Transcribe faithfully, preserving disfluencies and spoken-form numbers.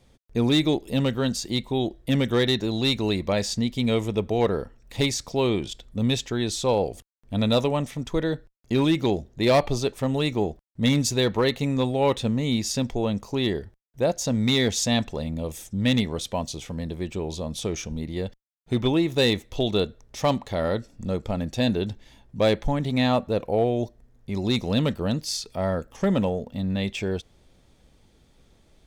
Illegal immigrants equal immigrated illegally by sneaking over the border. Case closed. The mystery is solved. And another one from Twitter. Illegal, the opposite from legal, means they're breaking the law to me, simple and clear. That's a mere sampling of many responses from individuals on social media who believe they've pulled a trump card, no pun intended, by pointing out that all illegal immigrants are criminal in nature.